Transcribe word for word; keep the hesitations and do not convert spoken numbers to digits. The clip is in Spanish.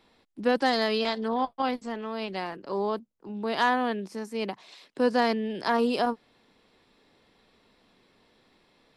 Pero también había, no, esa no era. O, bue- ah, no, esa sí era. Pero también ahí